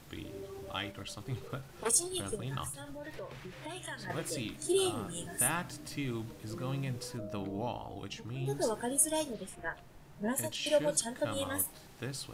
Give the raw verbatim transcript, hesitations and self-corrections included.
be light or something, but apparently not. So let's see, uh, that tube is going into the wall, which means it should come out this way.